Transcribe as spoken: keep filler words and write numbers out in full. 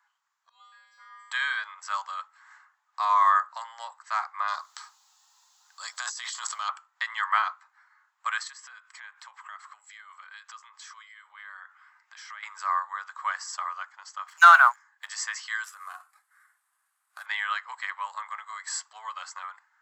do in Zelda are unlock that map, like that section of the map in your map, but it's just a kind of topographical view of it. It doesn't show you where the shrines are, where the quests are, that kind of stuff. No, no. It just says, here's the map. And then you're like, okay, well, I'm going to go explore this now. And